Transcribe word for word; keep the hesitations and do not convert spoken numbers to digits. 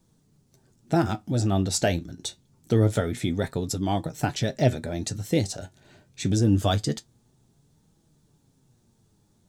That was an understatement. There are very few records of Margaret Thatcher ever going to the theatre. She was invited